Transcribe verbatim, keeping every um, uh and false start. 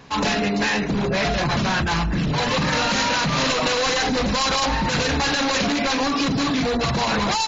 Te voy a hacer un coro, el padre modifica con sus últimos aporos.